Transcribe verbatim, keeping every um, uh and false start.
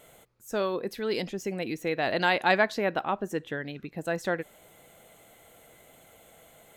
So it's really interesting that you say that. And I, I've actually had the opposite journey because I started